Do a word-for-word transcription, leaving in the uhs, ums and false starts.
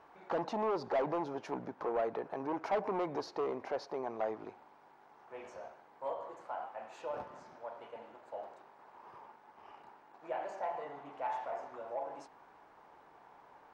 continuous guidance which will be provided, and we'll try to make this day interesting and lively. Great, sir. Work with fun. I'm sure it's what they can look forward to. We understand there will be cash prizes. We have already